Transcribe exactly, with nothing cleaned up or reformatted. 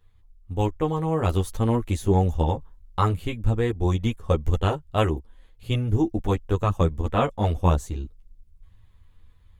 বৰ্তমানৰ ৰাজস্থানৰ কিছু অংশ আংশিকভাৱে বৈদিক সভ্যতা আৰু সিন্ধু উপত্যকা সভ্যতাৰ অংশ আছিল।